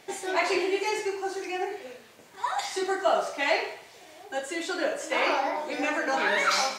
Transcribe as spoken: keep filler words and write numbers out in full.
Actually, can you guys get closer together? Super close, okay? Let's see if she'll do it. Stay. We've never done this.